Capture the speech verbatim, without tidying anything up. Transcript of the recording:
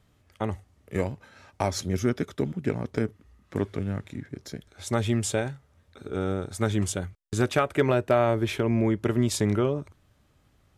Ano. Jo? A směřujete k tomu? Děláte proto nějaké věci? Snažím se. Uh, snažím se. Začátkem léta vyšel můj první single.